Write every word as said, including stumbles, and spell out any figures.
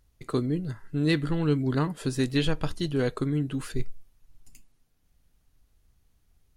Commune, Néblon-le-Moulin faisait déjà partie de la commune d'Ouffet.